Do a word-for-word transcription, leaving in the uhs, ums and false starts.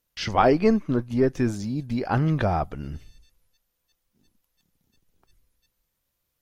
Schweigend notierte sie die Angaben.